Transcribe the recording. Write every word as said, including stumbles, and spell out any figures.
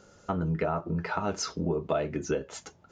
Sternengarten Karlsruhe beigesetzt.